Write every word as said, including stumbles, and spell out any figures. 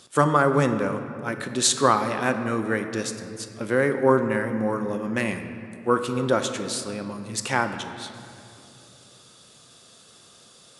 From my window, I could descry, at no great distance, a very ordinary mortal of a man, working industriously among his cabbages.